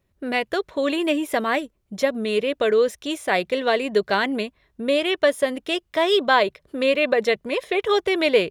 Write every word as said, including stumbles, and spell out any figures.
मैं तो फूली नहीं समाई जब मेरे पड़ोस की साइकिल वाली दुकान में मेरे पसंद के कई बाइक मेरे बजट में फिट होते मिले।